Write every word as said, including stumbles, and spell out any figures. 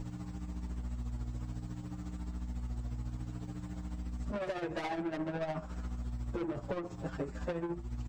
כל הידיים למוח, לנחות בחיקכם.